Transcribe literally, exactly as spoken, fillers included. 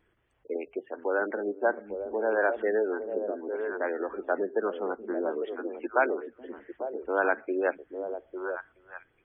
eh, que se puedan realizar fuera de la sede del centro universitario. Lógicamente no son actividades principales, toda la actividad